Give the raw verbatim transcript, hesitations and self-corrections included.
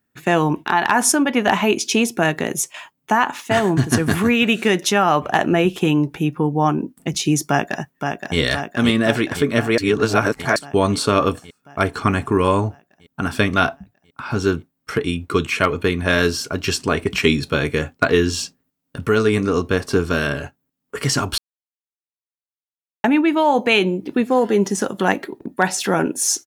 film. And as somebody that hates cheeseburgers, that film does a really good job at making people want a cheeseburger. Burger. Yeah, burger, I mean, every burger, I think every dealer's has one sort of iconic role, and I think that has a pretty good shout of being hers. I just like a cheeseburger. That is a brilliant little bit of, uh, I guess, obs- I mean, we've all been, we've all been to sort of like restaurants